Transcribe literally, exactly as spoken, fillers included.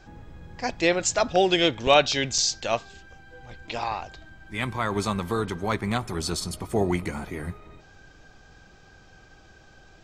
God damn it, stop holding a grudge and stuff. Oh my god. The Empire was on the verge of wiping out the Resistance before we got here.